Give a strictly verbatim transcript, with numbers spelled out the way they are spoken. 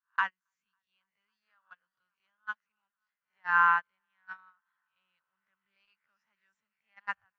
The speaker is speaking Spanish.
al siguiente día o a los dos días máximo ya tenía eh, un tembleque, o sea, yo sentía la